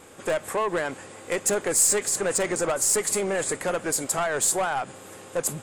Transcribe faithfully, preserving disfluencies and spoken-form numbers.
that program, it took us six, it's going to take us about sixteen minutes to cut up this entire slab. That's